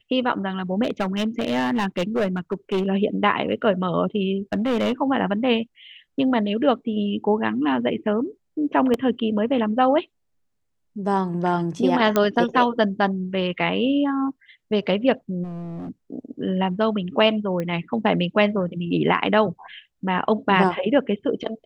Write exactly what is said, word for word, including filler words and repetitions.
Hy vọng rằng là bố mẹ chồng em sẽ là cái người mà cực kỳ là hiện đại với cởi mở, thì vấn đề đấy không phải là vấn đề. Nhưng mà nếu được thì cố gắng là dậy sớm trong cái thời kỳ mới về làm dâu ấy. Vâng, vâng chị Nhưng ạ. mà rồi sau Thế sau dần dần về cái ờ, về cái việc ừ, làm dâu mình quen rồi này, không phải mình quen rồi thì mình nghỉ lại đâu, mà ông bà vâng, thấy được cái sự chân